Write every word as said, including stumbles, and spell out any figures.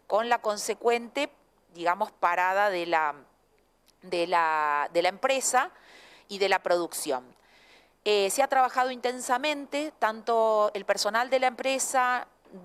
con la consecuente, digamos, parada de la, de la, de la empresa y de la producción. Eh, se ha trabajado intensamente, tanto el personal de la empresa,